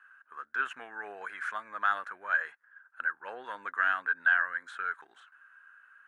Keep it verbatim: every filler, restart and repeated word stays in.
With a dismal roar, he flung the mallet away, and it rolled on the ground in narrowing circles.